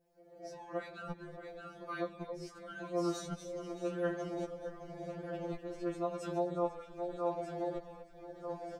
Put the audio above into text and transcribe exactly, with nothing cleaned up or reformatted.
There's